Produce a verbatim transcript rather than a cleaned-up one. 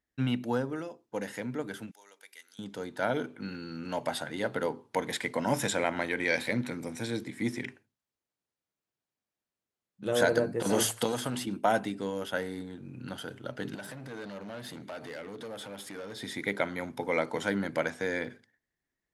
Mi pueblo, por ejemplo, que es un pueblo pequeñito y tal, mm, no pasaría, pero porque es que conoces a la mayoría de gente, entonces es difícil. La O sea, te- verdad que sí. todos, todos son simpáticos, hay, no sé, la, pe- la gente de normal es simpática. Luego te vas a las ciudades y sí que cambia un poco la cosa y me parece